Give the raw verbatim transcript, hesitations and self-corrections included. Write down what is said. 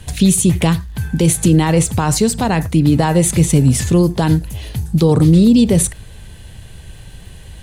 física, destinar espacios para actividades que se disfrutan, dormir y descansar.